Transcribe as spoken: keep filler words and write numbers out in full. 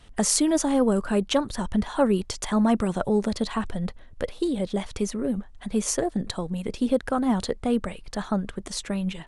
As soon as I awoke, I jumped up and hurried to tell my brother all that had happened, but he had left his room, and his servant told me that he had gone out at daybreak to hunt with the stranger.